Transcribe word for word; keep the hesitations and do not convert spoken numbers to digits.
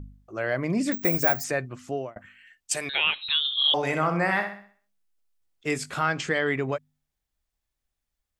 I mean, these are things I've said before. To not all in on that is contrary to what